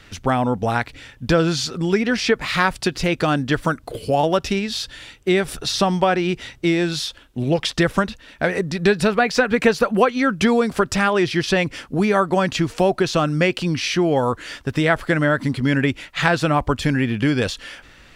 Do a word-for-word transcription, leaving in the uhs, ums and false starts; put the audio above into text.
brown or black. Does leadership have to take on different qualities if somebody is looks different? I mean, does it make sense? Because what you're doing for Tally is you're saying we are going to focus on making sure that the African American community has an opportunity to do this.